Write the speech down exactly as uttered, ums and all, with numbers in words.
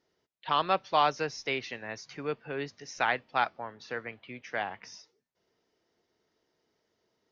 Tama Plaza Station has two opposed side platforms serving two tracks.